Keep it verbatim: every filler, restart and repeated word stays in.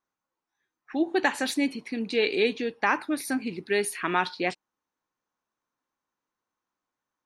Хүүхэд асарсны тэтгэмжээ ээжүүд даатгуулсан хэлбэрээс хамаарч ялгардаг.